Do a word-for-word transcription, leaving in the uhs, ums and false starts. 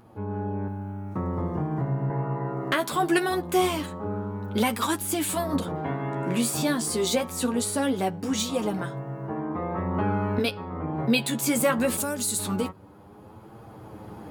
Un tremblement de terre! La grotte s'effondre. Lucien se jette sur le sol, la bougie à la main. Mais, mais toutes ces herbes folles, ce sont des